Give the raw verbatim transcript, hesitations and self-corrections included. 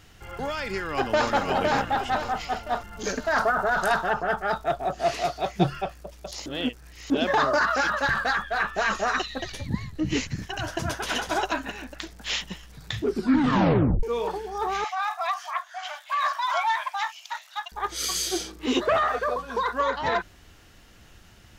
Right here on the Warner Holly. Man, that broken.